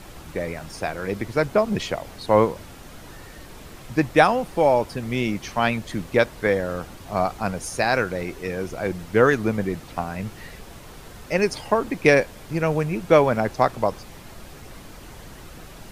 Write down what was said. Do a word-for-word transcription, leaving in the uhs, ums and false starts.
day on Saturday because I've done the show. So the downfall to me trying to get there uh, on a Saturday is I had very limited time. And it's hard to get, you know, when you go and I talk about